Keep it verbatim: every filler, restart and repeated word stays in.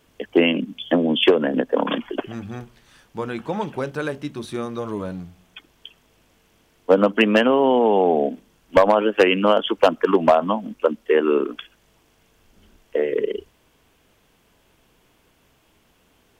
estén en funciones en este momento. Uh-huh. Bueno, ¿y cómo encuentra la institución, don Rubén? Bueno, primero vamos a referirnos a su plantel humano, un plantel... Eh,